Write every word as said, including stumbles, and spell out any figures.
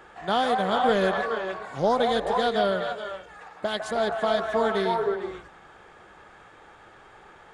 nine hundred, holding it together, backside five forty.